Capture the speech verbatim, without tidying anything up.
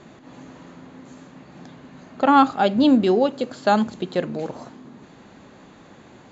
крах одним биотик санкт петербург.